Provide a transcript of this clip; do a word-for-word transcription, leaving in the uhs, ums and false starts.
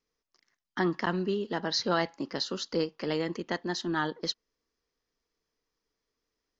En canvi, la versió ètnica sosté que la identitat nacional és